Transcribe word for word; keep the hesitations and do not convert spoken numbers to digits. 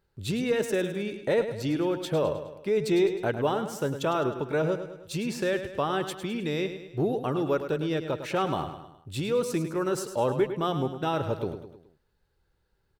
GSLV F zero છ કે જે એડવાન્સ સંચાર ઉપગ્રહ જીસેટ પાંચ પીને ભૂ અણુવર્તનીય કક્ષામાં જીઓસિન્ક્રોનસ ઓર્બિટમાં મૂકનાર હતું.